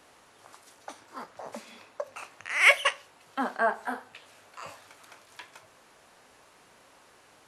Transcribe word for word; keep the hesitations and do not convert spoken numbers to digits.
あああ